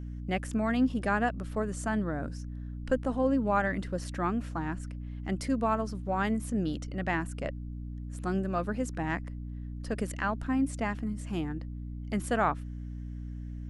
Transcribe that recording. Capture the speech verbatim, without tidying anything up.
Next morning he got up before the sun rose, put the holy water into a strong flask, and two bottles of wine and some meat in a basket, slung them over his back, took his alpine staff in his hand, and set off.